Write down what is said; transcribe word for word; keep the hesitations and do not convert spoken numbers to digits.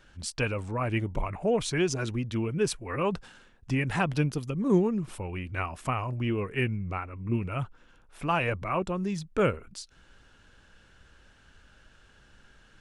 Instead of riding upon horses as we do in this world, the inhabitants of the moon, for we now found we were in Madame Luna, fly about on these birds.